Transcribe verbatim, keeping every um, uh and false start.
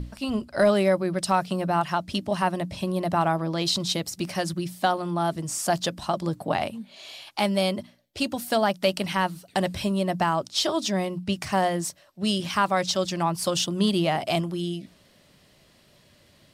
Earlier, we were talking about how people have an opinion about our relationships because we fell in love in such a public way. And then people feel like they can have an opinion about children because we have our children on social media and we